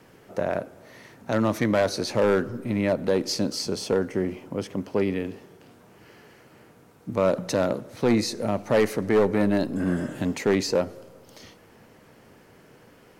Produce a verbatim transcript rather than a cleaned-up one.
That I don't know if anybody else has heard any updates since the surgery was completed. But uh, please uh, pray for Bill Bennett and, and Teresa.